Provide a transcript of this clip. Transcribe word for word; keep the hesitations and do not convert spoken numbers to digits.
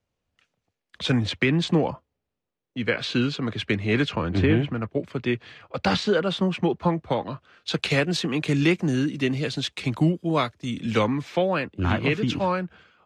sådan en spændesnor i hver side, så man kan spænde hættetrøjen mm-hmm. til, hvis man har brug for det. Og der sidder der sådan nogle små pongponger, så katten simpelthen kan lægge nede i den her sådan kænguru-agtige lomme foran Nej, i hættetrøjen,